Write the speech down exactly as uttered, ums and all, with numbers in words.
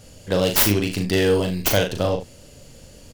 to like see what he can do and try to develop.